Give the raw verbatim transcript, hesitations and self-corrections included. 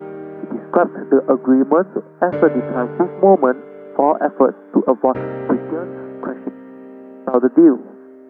It describes the agreement as a decisive moment for efforts to avoid Britain's crashing. Now the deal.